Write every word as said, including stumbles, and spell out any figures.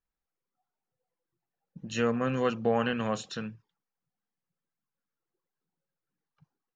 German was born in Houston.